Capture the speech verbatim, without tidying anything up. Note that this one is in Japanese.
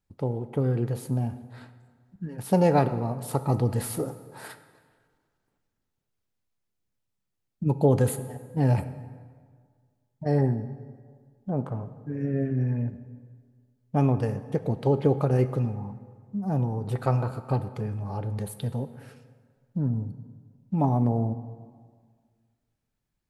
と、今日よりですね、えセネガルは坂戸です。向こうですね。ええ、ええ、なんか、ええ、なので、結構東京から行くのは、あの、時間がかかるというのはあるんですけど、うん。まあ、あの、